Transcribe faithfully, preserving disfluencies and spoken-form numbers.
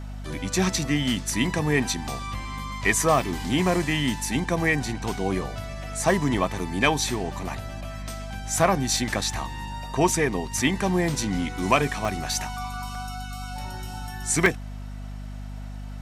じゅうはちディーイー ツインカムエンジンも エスアールにじゅうディーイー ツインカムエンジンと同様細部にわたる見直しを行い、さらに進化した高性能ツインカムエンジンに生まれ変わりました。すべて